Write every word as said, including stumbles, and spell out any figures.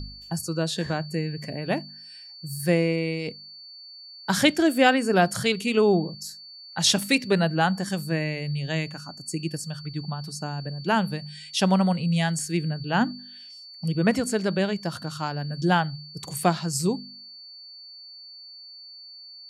אז תודה שבאת וכאלה. והכי טריוויאלי זה להתחיל, כאילו, השפיט בנדל"ן, תכף נראה ככה, תציגי את עצמך בדיוק מה את עושה בנדל"ן, ויש המון המון עניין סביב נדל"ן. אני באמת ארצה לדבר איתך ככה על הנדל"ן בתקופה הזו,